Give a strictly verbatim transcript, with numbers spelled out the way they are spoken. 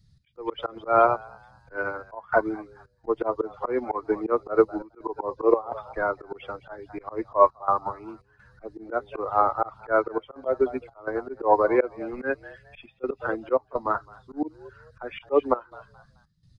داشته باشن و آخرین مجوزهای مورد نیاز برای ورود به بازار رو اخذ کرده باشن، تاییدیه‌های کارفرمایی از این دست رو اخذ کرده باشن. بعد از یک فرآیند داوری از میون ششصد و پنجاه تا محصول هشتاد محصول